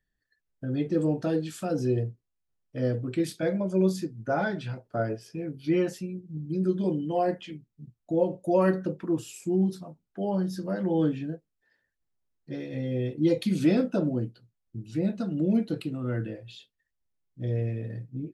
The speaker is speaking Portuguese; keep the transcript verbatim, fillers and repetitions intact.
Também ter vontade de fazer. É, porque eles pegam uma velocidade, rapaz, você vê assim, vindo do norte, co- corta para o sul, você fala, porra, você vai longe, né? É, e aqui venta muito, venta muito aqui no Nordeste.